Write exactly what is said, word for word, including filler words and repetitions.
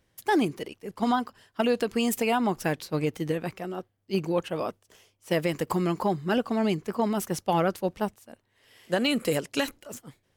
nästan inte riktigt. Kommer han, han la ut på Instagram också här, såg jag tidigare i veckan, att igår tror jag var att, så jag vet inte, kommer de komma eller kommer de inte komma? Ska spara två platser. Den är ju inte helt lätt alltså.